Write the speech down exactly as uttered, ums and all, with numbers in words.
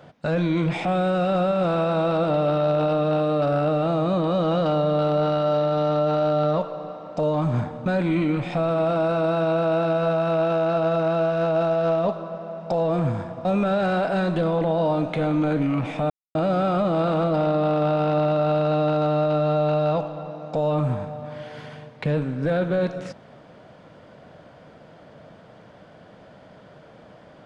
الحاقة ما الحاقة وما أدراك ما الحاقة كذبت